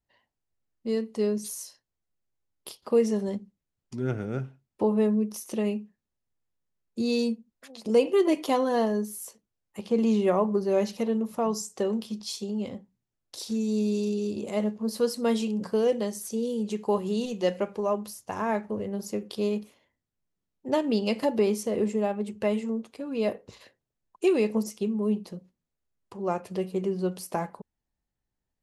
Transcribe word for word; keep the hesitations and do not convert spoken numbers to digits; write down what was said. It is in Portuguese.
Meu Deus. Que coisa, né? Aham. O povo é muito estranho. E lembra daquelas, aqueles jogos, eu acho que era no Faustão que tinha, que era como se fosse uma gincana, assim, de corrida pra pular obstáculo e não sei o quê. Na minha cabeça, eu jurava de pé junto que eu ia, eu ia conseguir muito pular todos aqueles obstáculos.